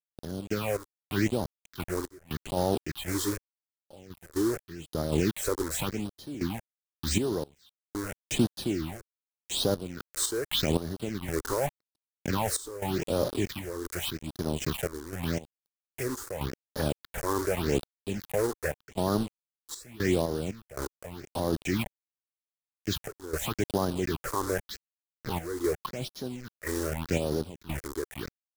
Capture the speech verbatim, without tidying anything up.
and down, breathe up. If you want to get tall, it's easy. All you can do is dial eight seven seven two zero two two seven six. I want to hit them to give a call. And also, uh, if you are interested, you can also send an email, info at carm dot org, info at carm, C A R M dot O R G. Just put in the subject line, leave a comment, a radio question, and uh, then hopefully you can get to you.